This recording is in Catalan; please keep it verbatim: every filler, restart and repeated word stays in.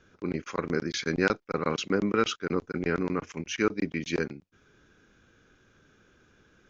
uniforme dissenyat per als membres que no tenien una funció dirigent.